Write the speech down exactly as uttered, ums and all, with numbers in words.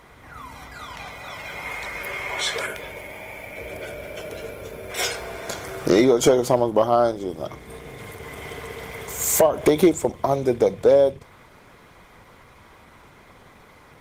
Yeah, you gotta check if someone's behind you now. Fuck, they came from under the bed.